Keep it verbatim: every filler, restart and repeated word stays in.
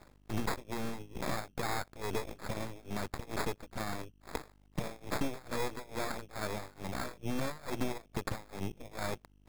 He, he uh, doctored in nineteen fifty-five, and he went over and got, I had no idea at the time, like,